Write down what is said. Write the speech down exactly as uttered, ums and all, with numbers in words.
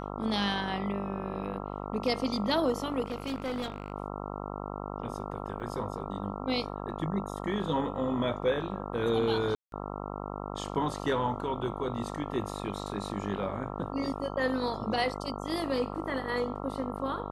On a le, le café Libda ressemble au café italien. Ah, c'est intéressant ça, dis donc. Oui. Et tu m'excuses, on, on m'appelle. Euh, je pense qu'il y aura encore de quoi discuter sur ces sujets-là. Hein. Oui, totalement. Bah, je te dis, bah, écoute, à, la, à une prochaine fois.